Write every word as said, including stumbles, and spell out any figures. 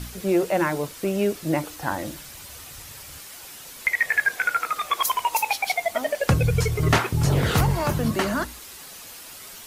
you, and I will see you next time. What happened behind?